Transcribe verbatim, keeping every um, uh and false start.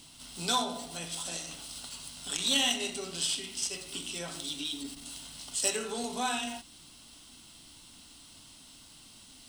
Non, mes frères, rien n'est au-dessus de cette piqûre divine. C'est le bon vin.